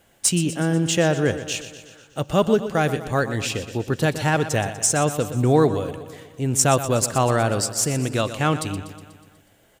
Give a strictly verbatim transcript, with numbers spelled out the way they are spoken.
T, I'm Chad Rich. A public-private partnership will protect habitat south of Norwood in southwest Colorado's San Miguel County